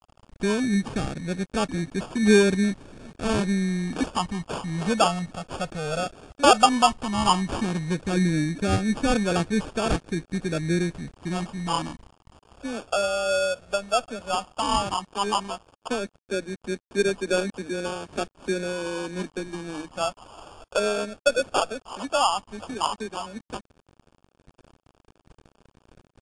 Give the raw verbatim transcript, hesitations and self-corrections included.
in server proprio in questi giorni um, è stato ucciso da un cacciatore. La bambatta non ha un server qualunque, un server la quest'ora ha colpito davvero tutti, non si vanno. Sì, eh, Bambatta in realtà era un po' la mascotte di tutti i residenti di una stazione mortellinosa eh, ed è stato ucciso a fucilato da un